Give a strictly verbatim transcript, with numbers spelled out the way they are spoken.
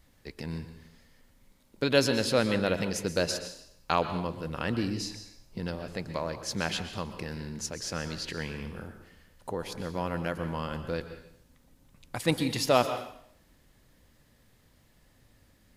It can, but it doesn't necessarily mean that I think it's the best album of the nineties. You know, I think about like Smashing Pumpkins, like Siamese Dream, or of course Nirvana, Nevermind. But I think you just thought,